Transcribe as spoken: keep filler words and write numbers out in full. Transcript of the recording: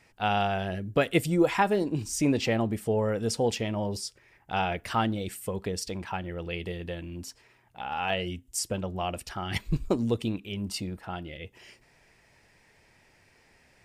Uh, but if you haven't seen the channel before, this whole channel's uh, Kanye focused and Kanye related, and I spend a lot of time looking into Kanye.